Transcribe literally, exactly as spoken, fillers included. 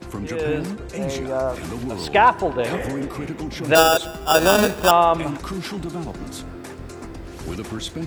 From Japan, Asia, a, uh, and the world, scaffolding covering critical choices that um, and crucial developments with a perspective.